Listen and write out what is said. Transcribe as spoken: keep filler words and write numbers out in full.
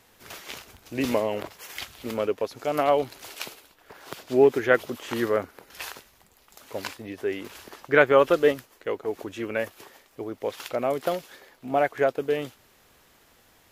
limão, me manda para o próximo canal. O outro já cultiva, como se diz aí, graviola também, que é o que eu cultivo, né? Eu reposto no canal. Então, maracujá também.